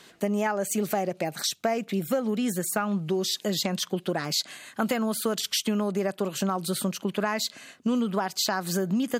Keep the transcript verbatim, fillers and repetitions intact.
Daniela Silveira pede respeito e valorização dos agentes culturais. Antena Açores questionou o diretor regional dos Assuntos Culturais. Nuno Duarte Chaves admite a